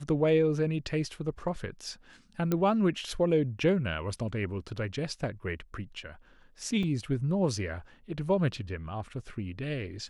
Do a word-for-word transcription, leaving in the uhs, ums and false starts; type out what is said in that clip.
the whales any taste for the prophets, and the one which swallowed Jonah was not able to digest that great preacher. Seized with nausea, it vomited him after three days.